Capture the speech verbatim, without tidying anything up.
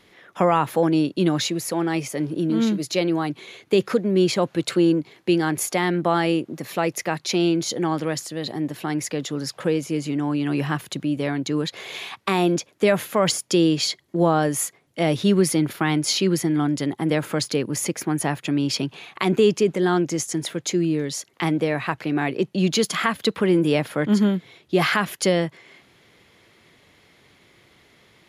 her off, only, you know, she was so nice and he knew mm. she was genuine. They couldn't meet up between being on standby, the flights got changed and all the rest of it, and the flying schedule is crazy, as you know, you know, you have to be there and do it. And their first date was, uh, he was in France, she was in London, and their first date was six months after meeting. And they did the long distance for two years and they're happily married. It, you just have to put in the effort. Mm-hmm. You have to...